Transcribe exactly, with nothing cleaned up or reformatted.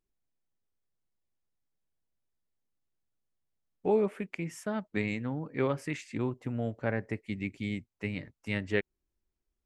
Ou eu fiquei sabendo, eu assisti o último Karate Kid que tem, tinha Jack.